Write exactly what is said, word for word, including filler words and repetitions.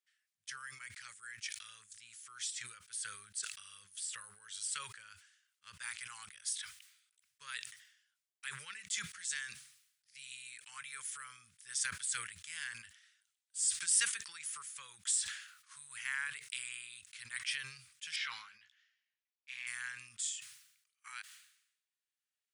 during my coverage of the first two episodes of Star Wars Ahsoka uh, back in August. But I wanted to present the audio from this episode again, specifically for folks who had a connection to Sean and uh,